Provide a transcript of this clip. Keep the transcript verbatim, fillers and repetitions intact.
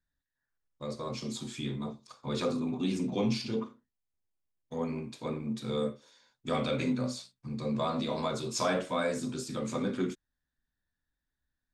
Das war schon zu viel, ne? Aber ich hatte so ein riesen Grundstück und, und äh, ja, und dann ging das. Und dann waren die auch mal so zeitweise, bis die dann vermittelt